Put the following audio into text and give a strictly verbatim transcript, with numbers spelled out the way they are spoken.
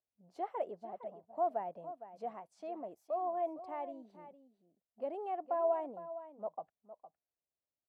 Jihar Ibadan ko Badin jiha ce mai tsohon tarihi. Garin Yarbawa ne maƙwabta.